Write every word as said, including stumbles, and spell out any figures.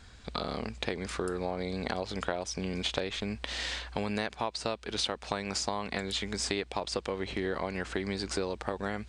Um, take me for longing, Alison Krauss and Union Station. And when that pops up, it'll start playing the song, and as you can see, it pops up over here on your Free Musiczilla program.